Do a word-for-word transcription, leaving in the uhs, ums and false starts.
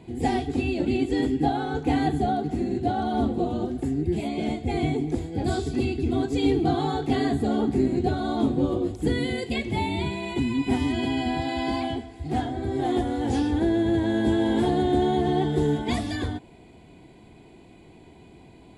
さっきよりずっと加速度をつけて楽しい気持ちも加速度をつけて